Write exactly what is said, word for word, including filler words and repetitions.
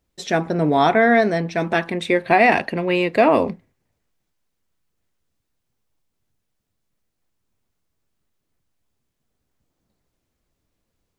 Just jump in the water and then jump back into your kayak and away you go.